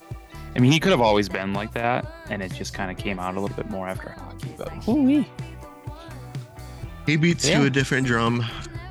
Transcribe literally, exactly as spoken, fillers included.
I mean, he could have always been like that, and it just kind of came out a little bit more after hockey. But ooh-wee. He beats yeah. to a different drum.